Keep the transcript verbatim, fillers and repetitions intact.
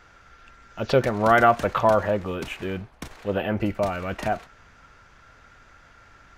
I took him right off the car head glitch, dude, with an M P five. I tapped.